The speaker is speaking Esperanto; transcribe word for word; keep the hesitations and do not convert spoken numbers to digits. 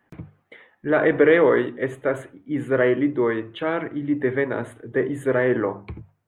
La hebreoj estas Izraelidoj ĉar ili devenas de Izraelo.